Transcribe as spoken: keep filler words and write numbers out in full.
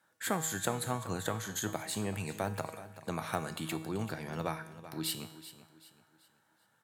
上使张苍和张世之把新元平给扳倒了，那么汉文帝就不用改元了吧？不行。